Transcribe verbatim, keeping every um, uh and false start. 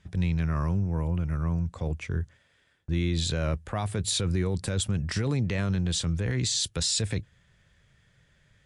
happening in our own world, in our own culture. These uh, prophets of the Old Testament drilling down into some very specific